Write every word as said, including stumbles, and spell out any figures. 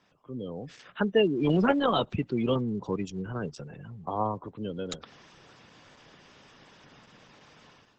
그러네요. 한때 용산역 앞이 또 이런 거리 중에 하나였잖아요. 아 그렇군요. 네네.